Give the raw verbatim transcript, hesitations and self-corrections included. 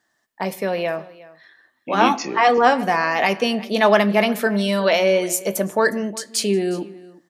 I feel you. You well, I love that. I think, you know, what I'm getting from you is it's important to